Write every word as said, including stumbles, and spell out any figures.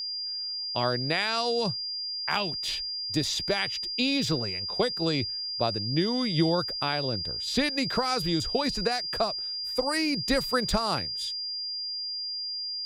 are now out, dispatched easily and quickly by the New York Islanders. Sidney Crosby, who's hoisted that cup three different times,